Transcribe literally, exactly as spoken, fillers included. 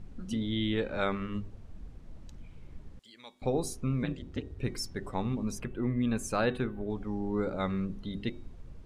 die, ähm, die immer posten, wenn die Dickpics bekommen. Und es gibt irgendwie eine Seite, wo du ähm, die Dick